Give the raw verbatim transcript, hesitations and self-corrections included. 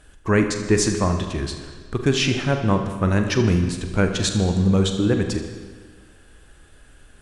great disadvantages because she had not the financial means to purchase more than the most limited.